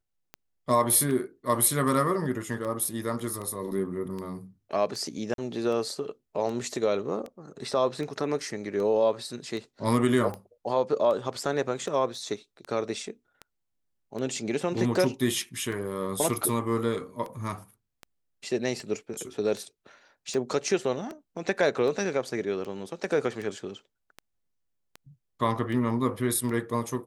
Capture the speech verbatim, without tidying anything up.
Abisi abisiyle beraber mi giriyor? Çünkü abisi idam cezası aldı diye biliyordum ben. Abisi idam cezası almıştı galiba. İşte abisini kurtarmak için giriyor. O abisinin şey Onu o, biliyorum. o hapi- a- hapishane yapan kişi abisi şey kardeşi. Onun için giriyor. Sonra Oğlum o tekrar çok değişik bir şey ya. sonra k- Sırtına böyle ha işte neyse dur söylersin. İşte bu kaçıyor sonra. Sonra tekrar yakalıyorlar. Tekrar hapse giriyorlar ondan sonra. Tekrar kaçmaya çalışıyorlar. kanka bilmiyorum da Prison Break bana çok